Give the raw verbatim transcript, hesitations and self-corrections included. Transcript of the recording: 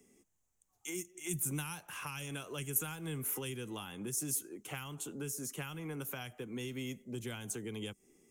it it's not high enough. Like, it's not an inflated line. This is count. This is counting in the fact that maybe the Giants are going to get